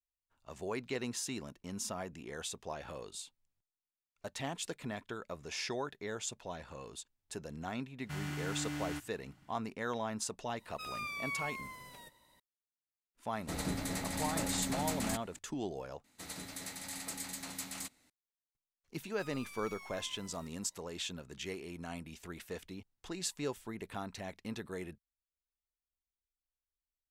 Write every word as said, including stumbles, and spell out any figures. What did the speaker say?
Avoid getting sealant inside the air supply hose. Attach the connector of the short air supply hose to the ninety degree air supply fitting on the airline supply coupling and tighten. Finally, apply a small amount of tool oil. If you have any further questions on the installation of the J A ninety three fifty, please feel free to contact Integrated